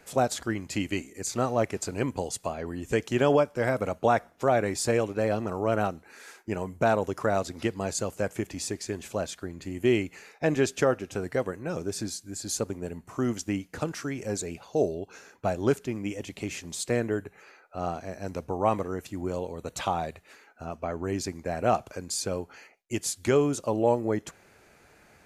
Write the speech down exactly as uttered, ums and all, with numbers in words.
flat screen T V. It's not like it's an impulse buy where you think, you know what, they're having a Black Friday sale today. I'm going to run out and, you know, battle the crowds and get myself that fifty-six inch flat screen T V and just charge it to the government. No, this is this is something that improves the country as a whole by lifting the education standard uh, and the barometer, if you will, or the tide uh, by raising that up. And so it goes a long way to